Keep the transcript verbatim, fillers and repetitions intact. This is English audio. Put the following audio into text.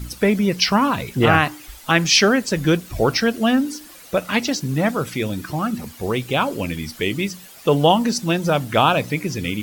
It's maybe a try. Yeah. I, I'm sure it's a good portrait lens, but I just never feel inclined to break out one of these babies. The longest lens I've got, I think, is an eighty.